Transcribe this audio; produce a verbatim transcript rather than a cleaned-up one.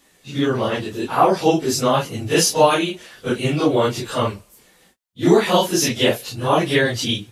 to be reminded that our hope is not in this body, but in the one to come. Your health is a gift, not a guarantee.